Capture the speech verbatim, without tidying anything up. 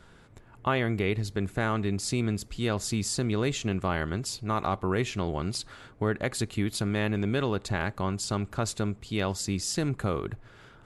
IronGate has been found in Siemens P L C simulation environments, not operational ones, where it executes a man-in-the-middle attack on some custom P L C sim code.